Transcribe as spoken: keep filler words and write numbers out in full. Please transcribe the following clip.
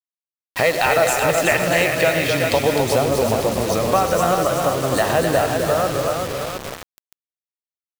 هاي الأعراس مثل عندنا هيك كان يجي طبل وزمر وما طبل وزمر، بعد ما هلا لا هلا